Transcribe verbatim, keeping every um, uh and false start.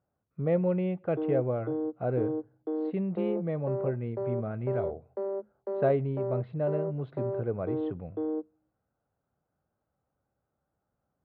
मेमनी काठियावाड़ आरो सिन्धी मेमनफोरनि बिमानि राव, जायनि बांसिनानो मुस्लिम धोरोमारि सुबुं।